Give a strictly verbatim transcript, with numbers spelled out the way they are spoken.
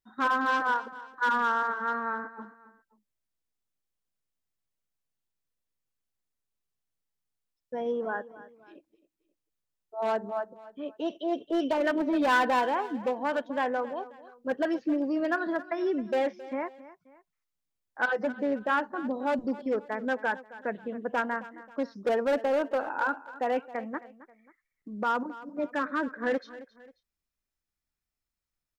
हाँ हाँ हाँ हाँ हाँ हाँ हाँ हाँ, सही बात है। बहुत बहुत एक एक एक डायलॉग मुझे याद आ रहा है, बहुत अच्छा डायलॉग है। मतलब इस मूवी में ना मुझे लगता है ये बेस्ट है। अ, जब देवदास ना बहुत दुखी होता है, मैं बात करती हूँ, बताना कुछ गड़बड़ करो तो आप करेक्ट करना। बाबूजी ने कहा घर छोड़,